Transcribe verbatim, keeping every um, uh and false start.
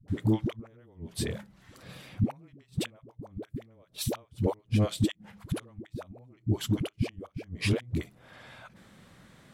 kultúrnej revolúcie. Mohli by ste napokon definovať stav spoločnosti, v ktorom by sa mohli uskutočniť vaše myšlienky?